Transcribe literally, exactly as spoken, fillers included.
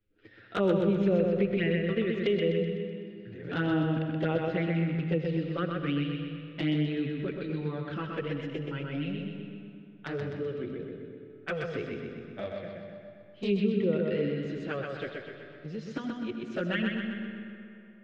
Oh, he's uh, speaking, I believe it's David. Um, God saying, because you loved me and you put your confidence in my name, I will deliver you. I will save you. Okay. He who does, and this is how it starts. Is this Psalm? So nine.